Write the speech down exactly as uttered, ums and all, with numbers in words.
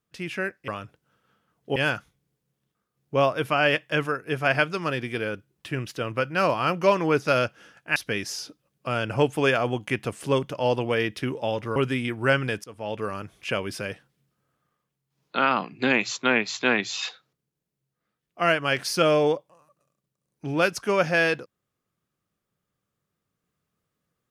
t-shirt on. Well, yeah. Well, if I ever, if I have the money to get a tombstone, but no, I'm going with a uh, space, and hopefully I will get to float all the way to Alderaan, or the remnants of Alderaan, shall we say. Oh, nice, nice, nice. All right, Mike, so let's go ahead.